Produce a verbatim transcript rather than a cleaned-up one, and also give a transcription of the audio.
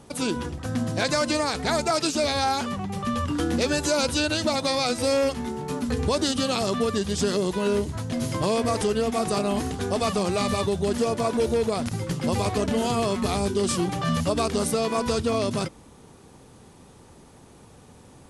ẹjẹ́ ojú náà káwọn tó tún ṣe bàbá èmi tí ọtí nígbà kan wà so mo ti jí náà mo ti jí ṣe ogun rẹ ọba tó ní ọba tàná ọba tó ńlá ọba gbogbo ọjọ́ ọba gbogbo gbà ọba tó dún ọba tó ṣù ọba tó sẹ́ ọba tó jọ ọba.